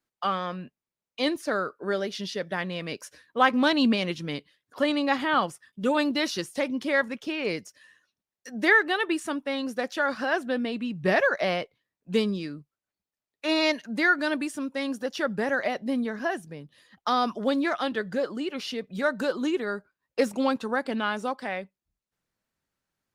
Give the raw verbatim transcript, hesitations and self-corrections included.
um insert relationship dynamics like money management, cleaning a house, doing dishes, taking care of the kids. There are going to be some things that your husband may be better at than you. And there are going to be some things that you're better at than your husband. Um, when you're under good leadership, your good leader is going to recognize, okay,